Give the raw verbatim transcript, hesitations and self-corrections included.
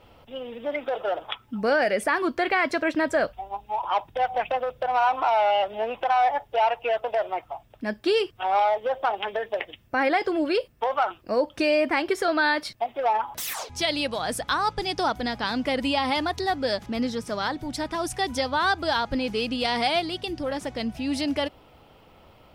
Engineering करतो. बरं, सांग उत्तर काय आजच्या प्रश्नाचं? आजच्या प्रश्नाचं उत्तर मॅडम, मूवीचं नाव आहे प्यार किया तो डरना क्यों. नक्की? Yes ma'am, hundred percent. पाहिलाय तू मूवी? हो ma'am. Okay, thank you so much. Thank you ma'am. चलिए बॉस, आपने तो अपना काम कर दिया है. मतलब मैंने जो सवाल पूछा था उसका जवाब आपने दे दिया है, लेकिन थोड़ा सा कंफ्यूजन कर